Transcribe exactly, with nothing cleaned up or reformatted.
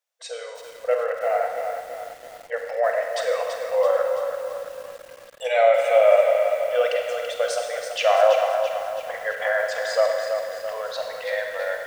to whatever uh, you're born into, or you know, if uh, you're like influenced by something as a child, maybe your parents or some some influence on the game, or